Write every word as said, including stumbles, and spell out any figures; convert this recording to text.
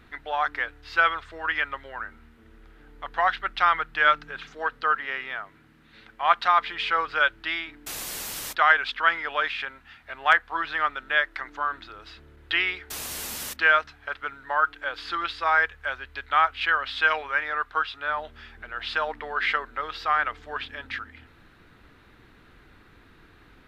block at seven forty in the morning. Approximate time of death is four thirty A M Autopsy shows that D died of strangulation, and light bruising on the neck confirms this. D's death has been marked as suicide as it did not share a cell with any other personnel, and their cell door showed no sign of forced entry.